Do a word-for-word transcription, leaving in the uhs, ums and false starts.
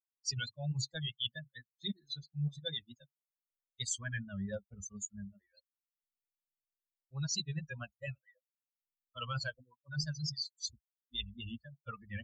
Si no es como música viejita, eh, sí, eso es como música viejita, que suena en Navidad, pero solo suena en Navidad. Una sí tiene temática de Navidad, pero bueno, o sea, como una salsa así su- vie- viejita, pero que tiene